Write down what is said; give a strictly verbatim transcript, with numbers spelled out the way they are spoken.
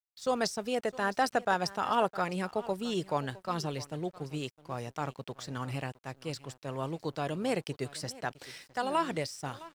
Suomessa vietetään tästä päivästä alkaen ihan koko viikon kansallista lukuviikkoa ja tarkoituksena on herättää keskustelua lukutaidon merkityksestä. Täällä Lahdessa